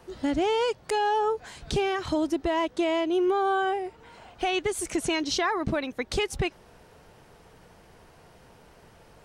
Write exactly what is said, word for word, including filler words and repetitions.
Let it go, can't hold it back anymore. Hey, this is Cassandra Shaw reporting for Kids Pick.